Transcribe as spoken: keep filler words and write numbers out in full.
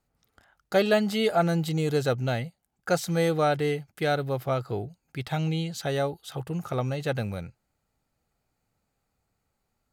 कल्याणजी-आनंदजीनि रोजाबनाय "कस्मे वादे प्यार वफा" खौ बिथांनि सायाव सावथुन खालामनाय जादोंमोन।